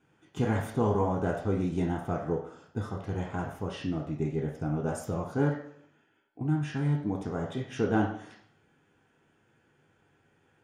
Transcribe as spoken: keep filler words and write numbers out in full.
که رفتار و عادتهای یه نفر رو به خاطر حرفاش نادیده گرفتن و دست آخر اونم شاید متوجه شدن